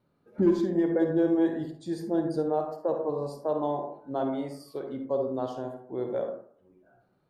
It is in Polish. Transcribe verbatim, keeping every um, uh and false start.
Jeśli nie będziemy ich cisnąć zanadto, pozostaną na miejscu i pod naszym wpływem